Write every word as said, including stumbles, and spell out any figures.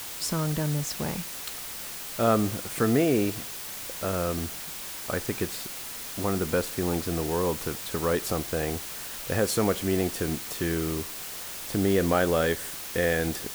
song done this way? Um, for me, um, I think it's one of the best feelings in the world to, to write something that has so much meaning to to to me in my life, and